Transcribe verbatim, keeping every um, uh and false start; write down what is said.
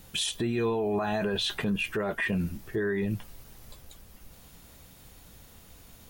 steel lattice construction period.